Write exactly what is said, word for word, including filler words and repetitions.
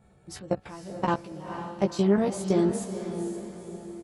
with a private balcony, a generous den,